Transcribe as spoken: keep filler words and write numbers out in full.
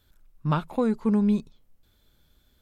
makroøkonomi,